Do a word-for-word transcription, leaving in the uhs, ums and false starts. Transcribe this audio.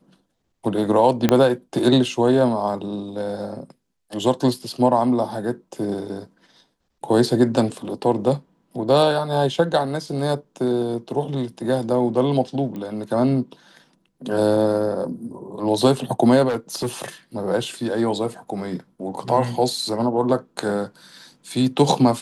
والإجراءات دي بدأت تقل شوية مع ال- وزارة الاستثمار عاملة حاجات آه، كويسة جدا في الإطار ده. وده يعني هيشجع الناس إن هي ت- تروح للاتجاه ده، وده المطلوب، لأن كمان آه، الوظائف الحكومية بقت صفر، ما بقاش في أي وظائف حكومية. والقطاع امم. الخاص زي ما أنا بقول لك آه، في تخمة